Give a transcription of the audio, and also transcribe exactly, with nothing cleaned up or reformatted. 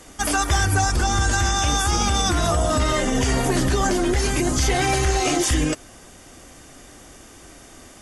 We're gonna make a change.